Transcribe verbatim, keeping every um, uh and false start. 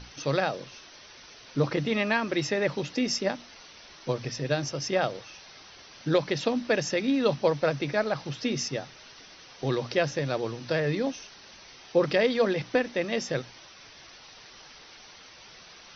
consolados. Los que tienen hambre y sed de justicia, porque serán saciados. Los que son perseguidos por practicar la justicia, o los que hacen la voluntad de Dios, porque a ellos les pertenece el